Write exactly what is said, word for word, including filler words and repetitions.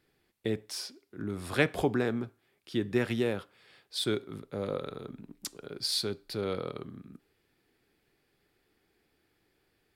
est le vrai problème qui est derrière ce, euh, cette, euh,